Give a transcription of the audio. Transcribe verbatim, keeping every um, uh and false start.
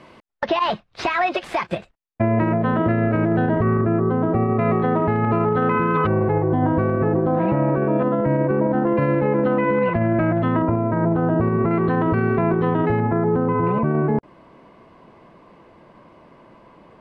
Okay, challenge accepted.